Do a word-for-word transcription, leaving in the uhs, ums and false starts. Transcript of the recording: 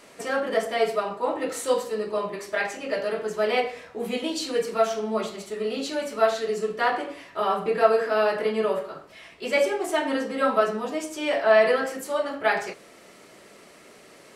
Хотела предоставить вам комплекс, собственный комплекс практики, который позволяет увеличивать вашу мощность, увеличивать ваши результаты в беговых тренировках. И затем мы с вами разберем возможности релаксационных практик.